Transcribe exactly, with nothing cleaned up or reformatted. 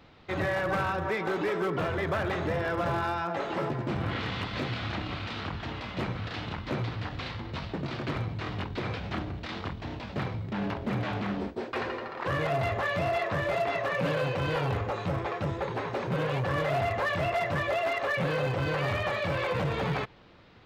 దేవా దిగు దిగు బలి బలి దేవా